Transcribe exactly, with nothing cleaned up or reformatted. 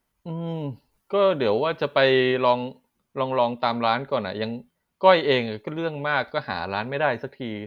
อืมก็เดี๋ยวว่าจะไปลองลองลองตามร้านก่อนอะยังก้อยเองอะก็เรื่องมากก็หาร้านไม่ได้สักที